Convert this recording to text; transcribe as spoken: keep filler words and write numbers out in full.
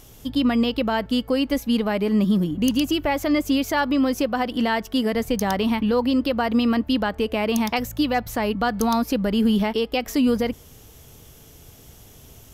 की मरने के बाद की कोई तस्वीर वायरल नहीं हुई। डीजीसी फैसल नसीर साहब भी मुल्क से बाहर इलाज की गरज से जा रहे हैं। लोग इनके बारे में मनफी बातें कह रहे हैं। एक्स की वेबसाइट बददुआओं से भरी हुई है। एक एक्स यूजर